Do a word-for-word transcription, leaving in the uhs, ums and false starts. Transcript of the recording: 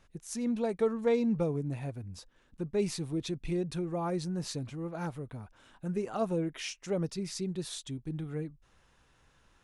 It seemed like a rainbow in the heavens, the base of which appeared to rise in the centre of Africa, and the other extremity seemed to stoop into great...